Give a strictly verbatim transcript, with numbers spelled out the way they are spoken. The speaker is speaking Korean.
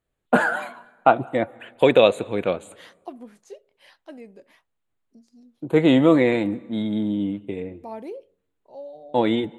아니야. 거의 다 왔어, 거의 다 왔어. 아, 뭐지? 아니, 근데, 이, 되게 유명해, 이- 이게. 말이? 어, 어, 이